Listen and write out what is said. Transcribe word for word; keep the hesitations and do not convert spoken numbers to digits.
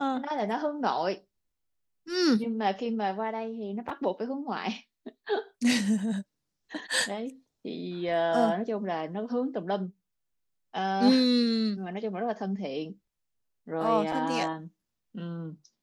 Nó nói là nó hướng nội. Ừm. Nhưng mà khi mà qua đây thì nó bắt buộc phải hướng ngoại. Đấy, thì, ờ, Ờ. nói chung là nó hướng tùm lum. Ờ, Ừm. nhưng mà nói chung là rất là thân thiện. Rồi, Ờ, thân thiện. à ừm.